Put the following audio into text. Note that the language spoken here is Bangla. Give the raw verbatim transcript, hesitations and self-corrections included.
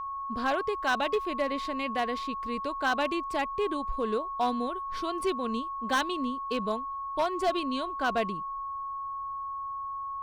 ভারতে কাবাডি ফেডারেশনের দ্বারা স্বীকৃত কাবাডির চারটি রূপ হল অমর, সঞ্জীবনী, গামিনী এবং পঞ্জাবি নিয়ম কাবাডি।